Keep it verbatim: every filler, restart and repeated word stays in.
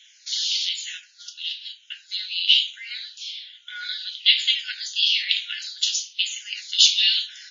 Is that a variation brand? Um, next thing I got was the Harry oil, which is basically a fish oil.